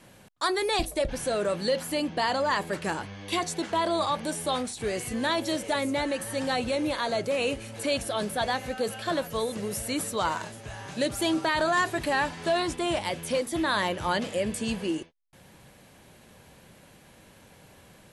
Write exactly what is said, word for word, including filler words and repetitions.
On the next episode of Lip Sync Battle Africa, catch the battle of the songstress. Niger's dynamic singer Yemi Alade takes on South Africa's colorful Busiswa. Lip Sync Battle Africa, Thursday at ten to nine on M T V.